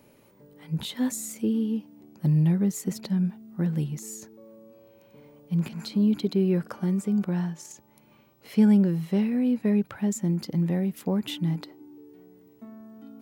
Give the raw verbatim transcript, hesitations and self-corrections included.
and just see the nervous system release. And continue to do your cleansing breaths, feeling very, very present and very fortunate